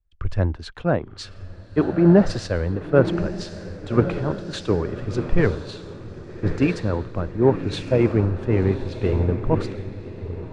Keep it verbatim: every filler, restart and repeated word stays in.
Pretender's claims, it will be necessary in the first place to recount the story of his appearance, as detailed by the authors favouring the theory of his being an impostor.